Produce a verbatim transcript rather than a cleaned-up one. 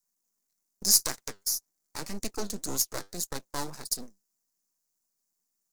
This practice, identical to those practiced by Paul Hastings,